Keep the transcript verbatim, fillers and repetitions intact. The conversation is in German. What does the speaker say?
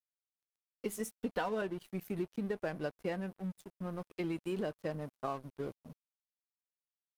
Es ist bedauerlich, wie viele Kinder beim Laternenumzug nur noch L E D-Laternen tragen dürfen.